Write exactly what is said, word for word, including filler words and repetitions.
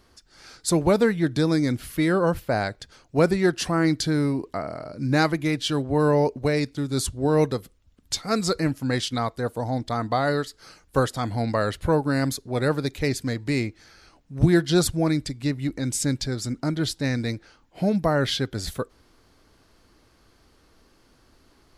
So whether you're dealing in fear or fact, whether you're trying to uh, navigate your world way through this world of tons of information out there for home-time buyers, first-time home buyers programs, whatever the case may be, we're just wanting to give you incentives and understanding home buyership is for